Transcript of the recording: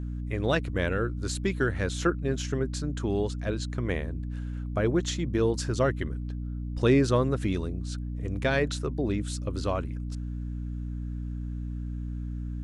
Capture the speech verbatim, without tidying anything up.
In like manner, the speaker has certain instruments and tools at his command by which he builds his argument, plays on the feelings, and guides the beliefs of his audience.